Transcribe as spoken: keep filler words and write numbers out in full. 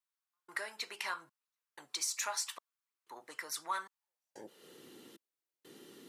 I'm going to become distrustful of people because one